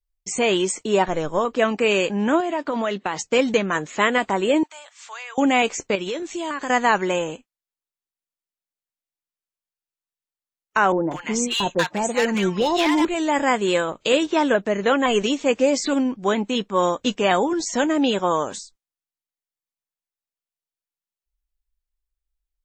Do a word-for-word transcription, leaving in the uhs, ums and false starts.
seis, y agregó que aunque no era como el pastel de manzana caliente, fue una experiencia agradable. Aún así, a pesar de humillar a Moore en la radio, ella lo perdona y dice que es un buen tipo, y que aún son amigos.